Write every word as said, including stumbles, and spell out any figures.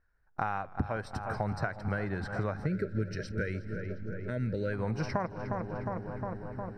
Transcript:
uh, post-contact meters, because I think it would just be unbelievable. I'm just trying to, trying to, trying to, trying to, trying to